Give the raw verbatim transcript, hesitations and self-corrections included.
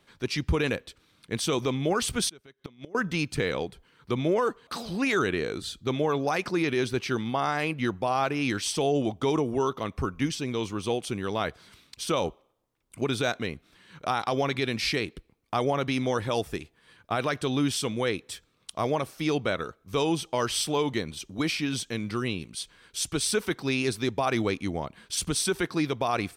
that you put in it. And so the more specific, the more detailed, the more clear it is, the more likely it is that your mind, your body, your soul will go to work on producing those results in your life. So what does that mean? I, I want to get in shape. I want to be more healthy. I'd like to lose some weight. I want to feel better. Those are slogans, wishes, and dreams. Specifically is the body weight you want. Specifically the body